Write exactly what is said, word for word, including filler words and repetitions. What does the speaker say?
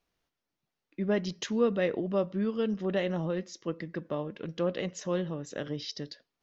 Über die Thur bei Oberbüren wurde eine Holzbrücke gebaut und dort ein Zollhaus errichtet.